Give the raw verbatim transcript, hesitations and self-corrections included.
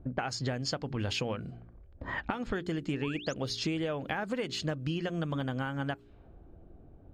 taas dyan sa populasyon. Ang fertility rate ng Australia ang average na bilang ng mga nanganganak